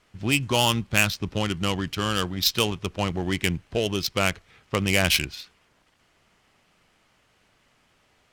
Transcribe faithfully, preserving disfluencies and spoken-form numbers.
Have we gone past the point of no return, or are we still at the point where we can pull this back from the ashes?